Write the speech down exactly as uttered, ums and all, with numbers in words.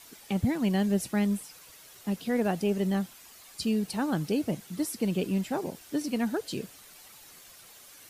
And apparently none of his friends uh, cared about David enough to tell him, David, this is going to get you in trouble. This is going to hurt you.